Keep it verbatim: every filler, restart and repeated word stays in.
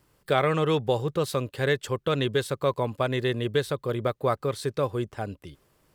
କାରଣରୁ ବହୁତ ସଂଖ୍ୟାରେ ଛୋଟ ନିବେଶକ କମ୍ପାନୀରେ ନିବେଶ କରିବାକୁ ଆକର୍ଷିତ ହୋଇଥାନ୍ତି ।